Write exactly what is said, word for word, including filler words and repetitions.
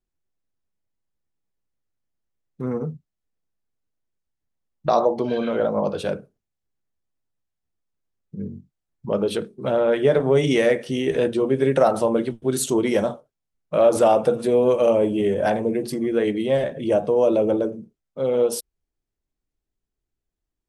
Hmm. Dark of the moon वगैरह में हुआ था शायद। हम्म। बहुत अच्छा। अ, यार वही है कि अ, जो भी तेरी ट्रांसफॉर्मर की पूरी स्टोरी है ना, अ, ज्यादातर जो अ, ये एनिमेटेड सीरीज आई हुई है, या तो अलग अलग